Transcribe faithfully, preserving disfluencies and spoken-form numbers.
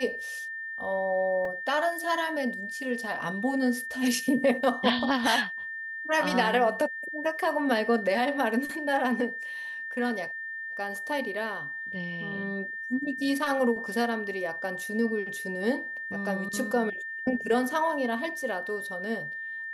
어, 다른 사람의 눈치를 잘 안 보는 스타일이네요. 사람이 나를 아, 어떻게 생각하건 말건 내 할 말은 한다라는 그런 약간 스타일이라, 네. 음, 분위기상으로 그 사람들이 약간 주눅을 주는, 약간 위축감을 음, 주는 그런 상황이라 할지라도 저는